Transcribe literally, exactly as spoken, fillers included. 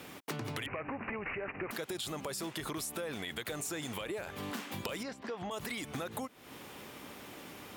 При покупке участка в коттеджном поселке Хрустальный до конца января поездка в Мадрид на куль...